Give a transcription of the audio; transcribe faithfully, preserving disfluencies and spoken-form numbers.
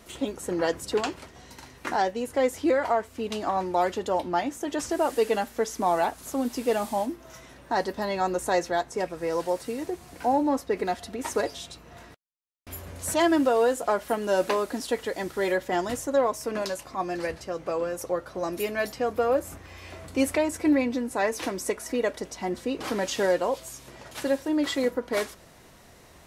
pinks and reds to them. Uh, these guys here are feeding on large adult mice. They're just about big enough for small rats, so once you get them home, uh, depending on the size rats you have available to you, they're almost big enough to be switched. Salmon boas are from the boa constrictor imperator family, so they're also known as common red-tailed boas or Colombian red-tailed boas. These guys can range in size from six feet up to ten feet for mature adults, so definitely make sure you're prepared